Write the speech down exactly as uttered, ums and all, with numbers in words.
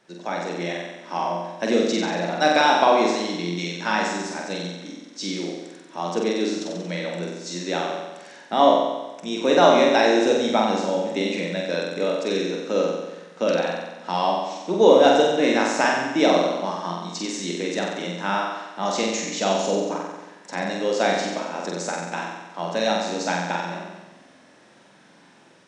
十块这边，好，它就进来了。那刚才包月是一零零，它还是产生一笔记录。好，这边就是宠物美容的资料了。然后你回到原来的这个地方的时候，我们点选那个有这个客客栏。好，如果我们要针对它删掉的话，哈，你其实也可以这样点它，然后先取消收款，才能够再去把它这个删单。好，这样子就删单了。